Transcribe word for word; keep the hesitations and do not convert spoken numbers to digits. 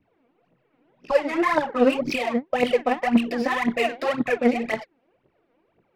Fue llamado provincial, o el departamento San Alberto en representación.